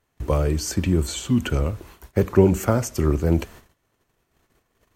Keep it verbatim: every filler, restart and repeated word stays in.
by city of Suta had grown faster than